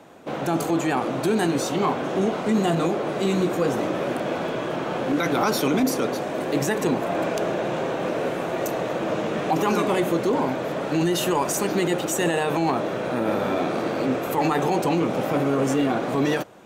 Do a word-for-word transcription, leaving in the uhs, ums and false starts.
d'introduire deux nano SIM ou une nano et une micro S D. D'accord, sur le même slot. Exactement. En termes d'appareil photo, on est sur cinq mégapixels à l'avant, euh, format grand angle pour favoriser vos meilleurs